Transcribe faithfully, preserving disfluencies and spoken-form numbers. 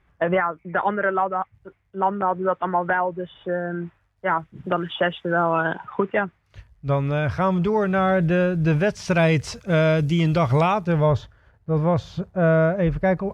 Uh, ja, de andere landen, landen hadden dat allemaal wel. Dus uh, ja, dan is zesde wel uh, goed, ja. Dan uh, gaan we door naar de, de wedstrijd uh, die een dag later was. Dat was, uh, even kijken,